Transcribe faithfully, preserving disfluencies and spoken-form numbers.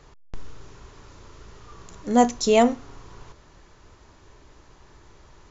над кем